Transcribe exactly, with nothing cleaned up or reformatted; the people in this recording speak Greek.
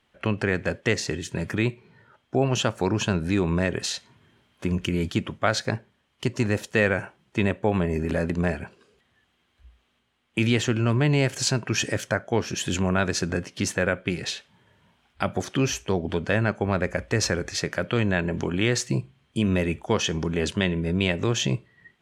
των τριάντα τέσσερις νεκροί, που όμως αφορούσαν δύο μέρες, την Κυριακή του Πάσχα και τη Δευτέρα, την επόμενη δηλαδή μέρα. Οι διασωληνωμένοι έφτασαν τους επτακόσιους στις μονάδες εντατικής θεραπείας. Από αυτούς το ογδόντα ένα κόμμα δεκατέσσερα τοις εκατό είναι ανεμβολίαστοι ή μερικώς εμβολιασμένοι με μία δόση